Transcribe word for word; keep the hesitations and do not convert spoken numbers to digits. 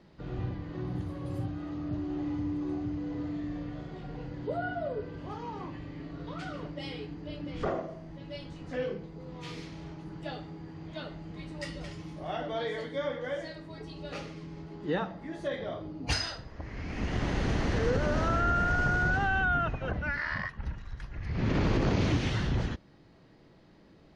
Bang, bang, bang. Bang, bang, two, two. One. Go. Go. Three, two, one, go. Alright, buddy, here we go. You ready? seven fourteen, go. Yeah. You say go. Go.